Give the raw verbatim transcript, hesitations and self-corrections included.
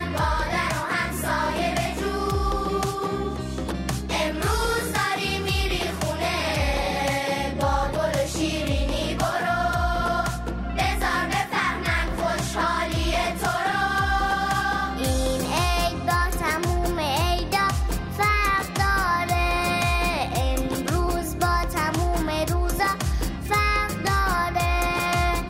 مادر و همسایه به جوش، امروز داری میری خونه با گل شیرینی برو، بذار بفهمن خوشحالی تو رو. این عید با تموم عیدا فرق داره، امروز با تموم روزا فرق داره.